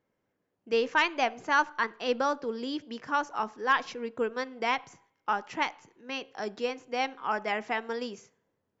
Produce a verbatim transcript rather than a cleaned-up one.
they find themselves unable to leave because of large recruitment debts or threats made against them or their families